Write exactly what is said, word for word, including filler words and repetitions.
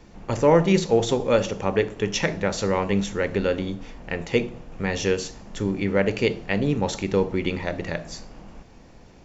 Authorities also urged the public to check their surroundings regularly and take measures to eradicate any mosquito breeding habitats.